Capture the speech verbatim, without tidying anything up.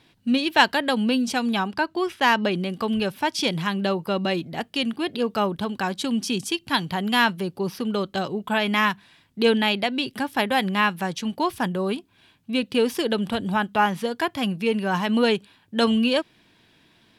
Mỹ và các đồng minh trong nhóm các quốc gia bảy nền công nghiệp phát triển hàng đầu G bảy đã kiên quyết yêu cầu thông cáo chung chỉ trích thẳng thắn Nga về cuộc xung đột ở Ukraine. Điều này đã bị các phái đoàn Nga và Trung Quốc phản đối. Việc thiếu sự đồng thuận hoàn toàn giữa các thành viên G hai mươi đồng nghĩa